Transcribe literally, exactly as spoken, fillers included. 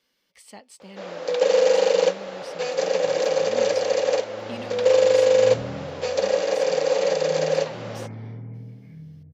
set standard. You know,